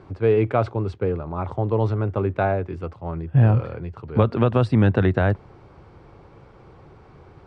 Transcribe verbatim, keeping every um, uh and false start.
twee E K's konden spelen. Maar gewoon door onze mentaliteit is dat gewoon niet, ja. uh, niet gebeurd. Wat, wat was die mentaliteit?